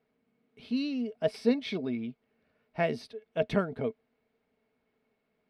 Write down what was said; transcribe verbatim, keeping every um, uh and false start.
he essentially has a turncoat.